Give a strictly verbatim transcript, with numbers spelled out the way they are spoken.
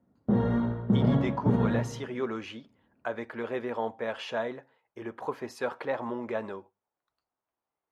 Il y découvre l'assyriologie avec le révérend père Scheil et le professeur Clermont-Ganneau.